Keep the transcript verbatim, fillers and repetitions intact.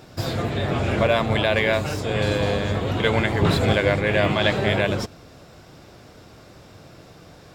Paradas muy largas, eh, creo que una ejecución de la carrera mala en general.